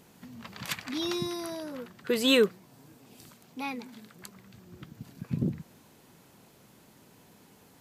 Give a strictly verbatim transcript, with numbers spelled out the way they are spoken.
You. Who's you? Nana.